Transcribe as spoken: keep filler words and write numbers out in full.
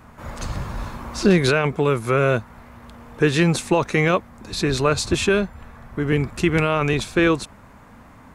This is an example of uh, pigeons flocking up. This is Leicestershire. We've been keeping an eye on these fields